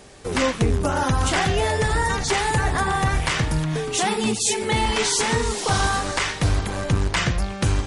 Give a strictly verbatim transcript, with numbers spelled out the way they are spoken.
我会发，穿越了真爱，穿越去美丽神话。